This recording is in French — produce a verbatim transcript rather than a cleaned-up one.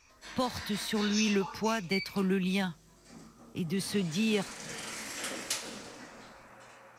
porte sur lui le poids d'être le lien et de se dire